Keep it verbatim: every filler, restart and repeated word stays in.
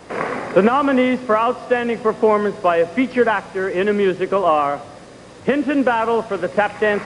The nominees for Outstanding Performance by a Featured Actor in a Musical are Hinton Battle for the Tap Dance